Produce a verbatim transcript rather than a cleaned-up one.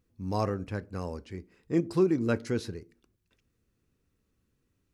modern technology, including electricity.